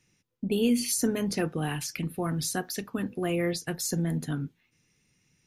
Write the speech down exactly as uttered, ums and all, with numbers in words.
These cementoblasts can form subsequent layers of cementum.